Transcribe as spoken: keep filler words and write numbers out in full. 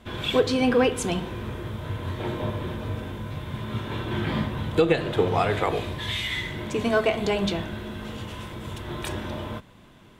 What do you think awaits me? You'll get into a lot of trouble. Do you think I'll get in danger?